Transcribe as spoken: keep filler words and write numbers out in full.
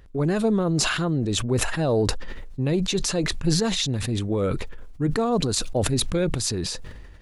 Whenever man's hand is withheld, nature takes possession of his work, regardless of his purposes.